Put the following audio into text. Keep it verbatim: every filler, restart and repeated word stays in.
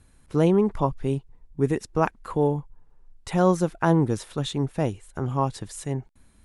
Flaming poppy, with its black core, tells of anger's flushing face and heart of sin.